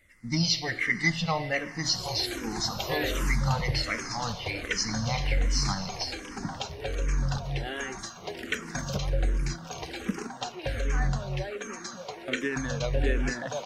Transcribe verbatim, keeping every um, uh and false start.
These were traditional metaphysical schools opposed to regarding psychology as a natural science. I'm getting it, I'm getting it.